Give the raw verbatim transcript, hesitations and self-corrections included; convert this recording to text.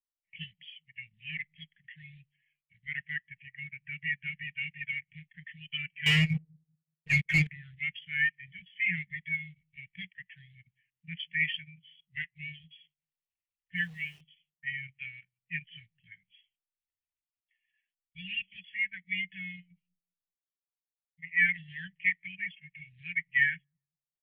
peeps. We do a lot of pump control. As a matter of fact, if you go to w w w dot pump control dot com, you'll come to our website and you'll see how we do uh, pump control in lift stations, wet wells, clear wells, and uh, in-soak plants. You'll also see that we do, we add alarm capabilities. We do a lot of gas